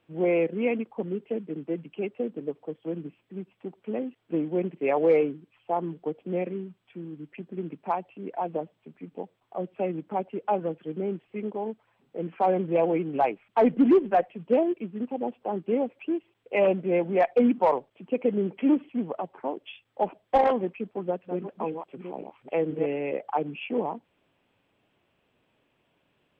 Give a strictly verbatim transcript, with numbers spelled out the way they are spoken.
were really committed and dedicated. And of course, when the split took place, they went their way. Some got married to the people in the party, others to people outside the party, others remained single and found their way in life. I believe that today is International Day of Peace, and uh, we are able to take an inclusive approach of all the people that went out to fight. And uh, I'm sure